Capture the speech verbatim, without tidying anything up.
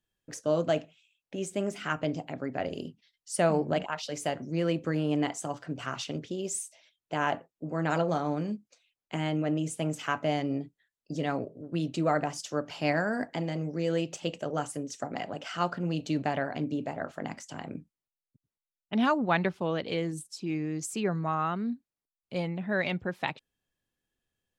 explode. Like these things happen to everybody. So like Ashley said, really bringing in that self-compassion piece that we're not alone. And when these things happen, you know, we do our best to repair and then really take the lessons from it. Like, how can we do better and be better for next time? And how wonderful it is to see your mom in her imperfection.